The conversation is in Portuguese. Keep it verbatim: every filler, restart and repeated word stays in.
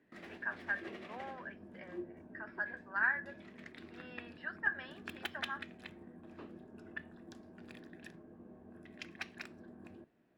de calçadas, é, calçadas largas, e justamente isso é uma